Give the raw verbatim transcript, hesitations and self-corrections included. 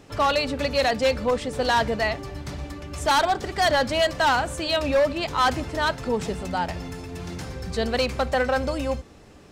ಕಾಲೇಜುಗಳಿಗೆ ರಜೆ ಘೋಷಿಸಲಾಗಿದೆ. ಸಾರ್ವತ್ರಿಕ ರಜೆ ಅಂತ ಸಿಎಂ ಯೋಗಿ ಆದಿತ್ಯನಾಥ್ ಘೋಷಿಸಿದ್ದಾರೆ. ಜನವರಿ ಇಪ್ಪತ್ತೆರಡರಂದು ಯು